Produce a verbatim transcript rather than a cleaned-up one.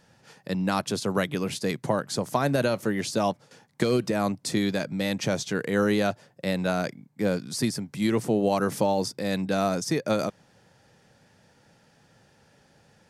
and not just a regular state park. So find that out for yourself. Go down to that Manchester area and uh, uh, see some beautiful waterfalls and uh, see a, a